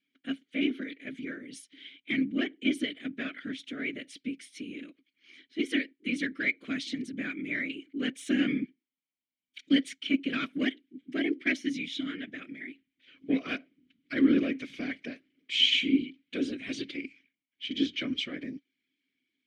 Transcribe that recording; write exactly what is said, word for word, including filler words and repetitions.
a favorite of yours? And what is it about her story that speaks to you? So these are these are great questions about Mary. Let's um let's kick it off. What what impresses you, Sean, about Mary? Well, I I really like the fact that she doesn't hesitate. She just jumps right in.